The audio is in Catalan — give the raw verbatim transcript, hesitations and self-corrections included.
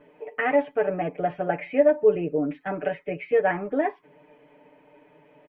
Ara es permet la selecció de polígons amb restricció d'angles